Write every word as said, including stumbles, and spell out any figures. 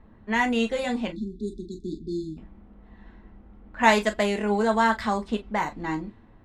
หน้านี้ก็ยังเห็นถึงติติติติดีใครจะไปรู้แล้วว่าเขาคิดแบบนั้น